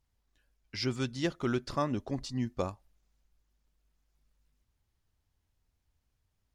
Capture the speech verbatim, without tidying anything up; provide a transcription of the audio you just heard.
Je veux dire que le train ne continue pas.